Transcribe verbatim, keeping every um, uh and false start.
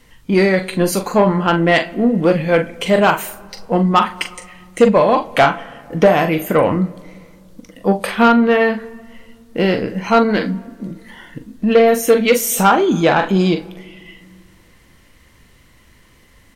I öknen så kom han med oerhörd kraft och makt tillbaka därifrån. Och han, eh, han läser Jesaja i